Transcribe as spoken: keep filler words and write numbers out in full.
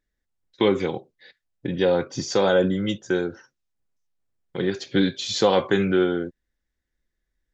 Tout à zéro. C'est-à-dire, tu sors à la limite, euh, on va dire, tu peux, tu sors à peine de,